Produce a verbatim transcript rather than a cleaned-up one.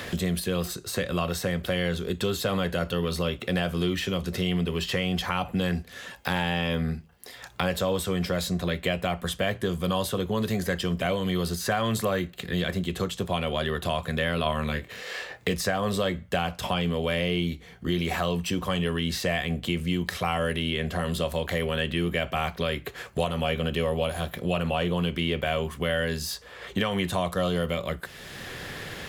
James Steele, say a lot of same players. It does sound like that there was like an evolution of the team and there was change happening. Um, and it's also interesting to like get that perspective. And also like one of the things that jumped out on me was it sounds like, I think you touched upon it while you were talking there, Lauren, like it sounds like that time away really helped you kind of reset and give you clarity in terms of, okay, when I do get back, like what am I going to do, or what what am I going to be about? Whereas, you know, when we talked earlier about like